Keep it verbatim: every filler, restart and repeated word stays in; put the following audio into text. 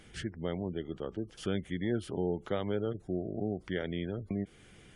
Și mai mult decât atât, să închiriez o cameră cu o pianină